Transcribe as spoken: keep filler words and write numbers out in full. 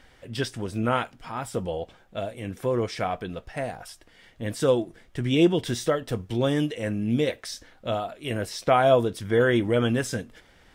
It just was not possible uh, in Photoshop in the past. And so to be able to start to blend and mix uh, in a style that's very reminiscent